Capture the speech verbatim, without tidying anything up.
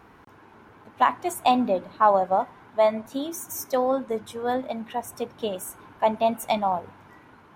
The practice ended, however, when thieves stole the jewel-encrusted case, contents and all.